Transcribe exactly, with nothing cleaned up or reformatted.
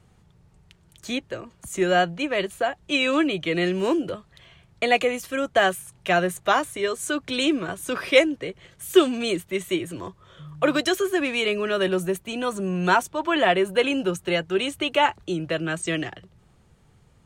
Quito, ciudad diversa y única en el mundo, en la que disfrutas cada espacio, su clima, su gente, su misticismo. Orgullosos de vivir en uno de los destinos más populares de la industria turística internacional.